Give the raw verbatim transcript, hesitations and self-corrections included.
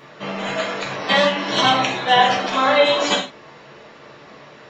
and puff that mighty